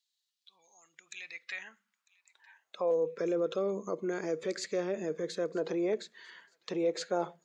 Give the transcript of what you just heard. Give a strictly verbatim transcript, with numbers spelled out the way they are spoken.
तो on to के लिए देखते हैं। तो पहले बताओ अपना एफ एक्स क्या है। एफ एक्स है अपना थ्री एक्स। थ्री एक्स का